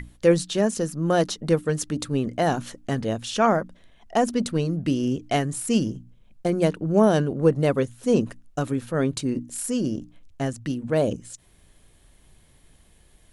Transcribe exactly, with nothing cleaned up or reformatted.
there's just as much difference between F and F sharp as between B and C, and yet one would never think of referring to C as B raised.